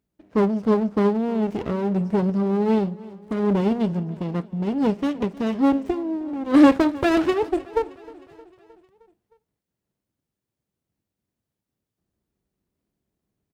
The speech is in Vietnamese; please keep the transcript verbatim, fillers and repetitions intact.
Không không không, chị ơi bình thường thôi. Sau đấy mình còn phải gặp mấy người khác đẹp trai hơn chứ. Là không sao hết.